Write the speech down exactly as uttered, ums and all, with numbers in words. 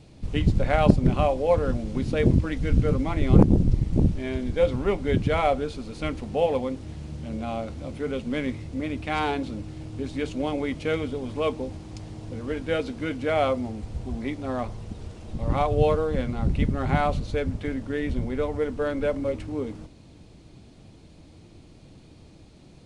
heats the house in the hot water, and we save a pretty good bit of money on it. And it does a real good job. This is a central boiler one, and uh, I'm sure there's many, many kinds, and this is just one we chose that was local. But it really does a good job when we're heating our, our hot water and uh, keeping our house at seventy-two degrees, and we don't really burn that much wood.